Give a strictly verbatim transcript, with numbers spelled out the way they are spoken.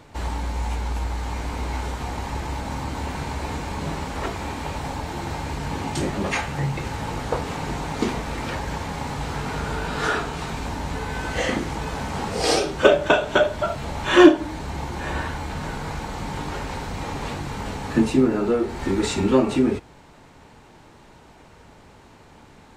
它基本上都有个形状，基本。